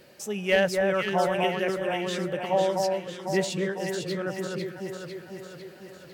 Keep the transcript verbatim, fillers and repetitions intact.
Yes, we are calling it a declaration because this year is the two hundred fiftieth.